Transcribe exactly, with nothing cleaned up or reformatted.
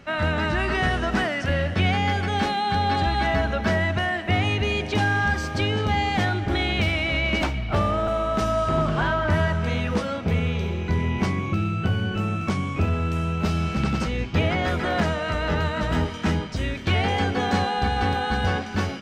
Together, baby. Together. Together, baby. Baby, just you and me. Oh, how happy we'll be. Together.